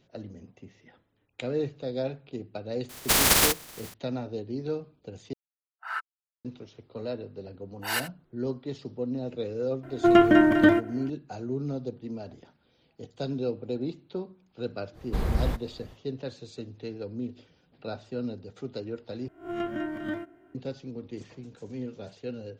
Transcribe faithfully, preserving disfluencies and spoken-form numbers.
alimenticia. Cabe destacar que para este curso están adheridos trescientos centros escolares de la comunidad, lo que supone alrededor de setenta mil alumnos de primaria, estando previsto repartir más de seiscientas sesenta y dos mil raciones de fruta y hortalizas, ciento cincuenta y cinco mil raciones